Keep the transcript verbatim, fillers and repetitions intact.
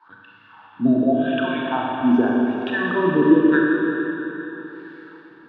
مامان طوری حرف می‌زد که انگار با یه